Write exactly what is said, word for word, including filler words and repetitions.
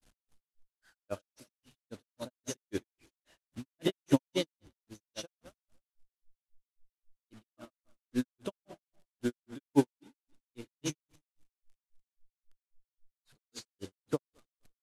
Alors, on va dire que malgré qu'on vienne des achats, eh bien, le temps de, de corriger est réduit.